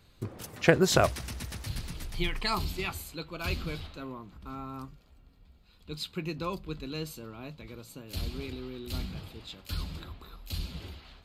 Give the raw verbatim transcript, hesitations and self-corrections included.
Check this out. Here it comes. Yes, look what I equipped, everyone. Uh, looks pretty dope with the laser, right? I gotta say, I really, really like that feature.